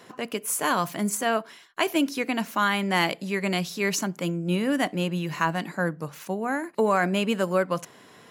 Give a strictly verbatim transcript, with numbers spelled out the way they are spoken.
topic itself. And so I think you're going to find that you're going to hear something new that maybe you haven't heard before, or maybe the Lord will